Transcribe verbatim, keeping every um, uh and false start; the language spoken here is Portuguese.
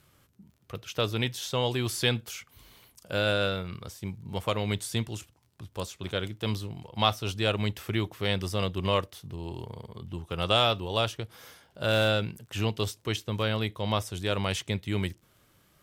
pronto, os Estados Unidos são ali o centro, uh, assim, de uma forma muito simples. Posso explicar aqui. Temos massas de ar muito frio que vêm da zona do norte do, do Canadá, do Alasca, uh, que juntam-se depois também ali com massas de ar mais quente e úmido